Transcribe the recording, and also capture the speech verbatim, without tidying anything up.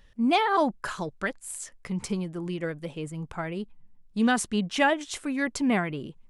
"Now, culprits," continued the leader of the hazing party, "you must be judged for your temerity.